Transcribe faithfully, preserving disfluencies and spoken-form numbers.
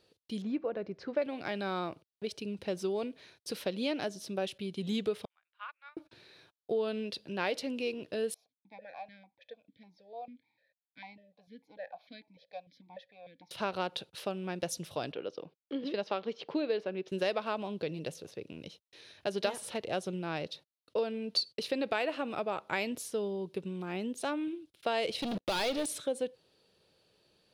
die Liebe oder die Zuwendung einer wichtigen Person zu verlieren, also zum Beispiel die Liebe von meinem Partner. Und Neid hingegen ist, wenn man einer bestimmten Person einen Besitz oder Erfolg nicht gönnt, zum Beispiel das Fahrrad von meinem besten Freund oder so. Mhm. Ich finde das Fahrrad richtig cool, will es am liebsten selber haben und gönne ihn das deswegen nicht. Also das ja. ist halt eher so Neid. Und ich finde, beide haben aber eins so gemeinsam, weil ich finde, beides resultiert